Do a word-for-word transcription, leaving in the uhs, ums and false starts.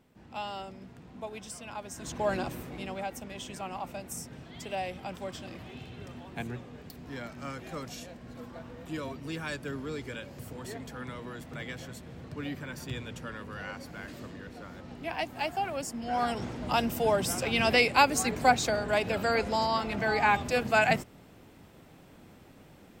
Um, but we just didn't obviously score enough. You know, we had some issues on offense today, unfortunately. Henry? Yeah, uh, Coach, you know, Lehigh, they're really good at forcing turnovers, but I guess just what do you kind of see in the turnover aspect from your side? Yeah, I, I thought it was more unforced. You know, they obviously pressure, right? They're very long and very active, but I